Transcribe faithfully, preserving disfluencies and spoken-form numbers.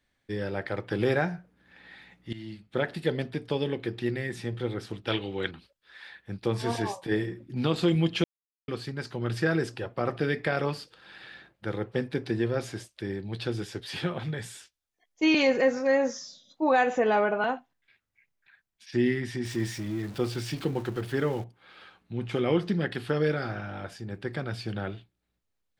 eh, a la cartelera y prácticamente todo lo que tiene siempre resulta algo bueno. Entonces, Oh, este, no soy mucho de los cines comerciales, que aparte de caros, de repente te llevas, este, muchas decepciones. sí, es, es, es jugarse, la verdad. Sí, sí, sí, sí. Entonces sí, como que prefiero mucho. La última que fue a ver a Cineteca Nacional.